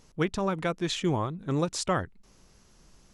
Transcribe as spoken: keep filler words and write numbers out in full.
Wait till I've got this shoe on and let's start.